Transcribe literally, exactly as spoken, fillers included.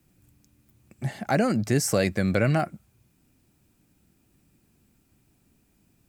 I don't dislike them, but I'm not